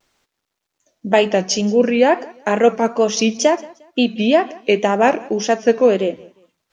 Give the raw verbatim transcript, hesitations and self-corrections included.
Baita txingurriak, arropako sitsak, pipiak eta abar usatzeko ere.